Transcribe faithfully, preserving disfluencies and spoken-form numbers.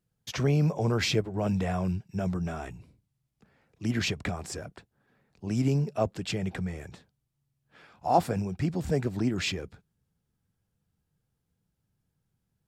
Stream ownership rundown number nine. Leadership concept. Leading up the chain of command. Often when people think of leadership,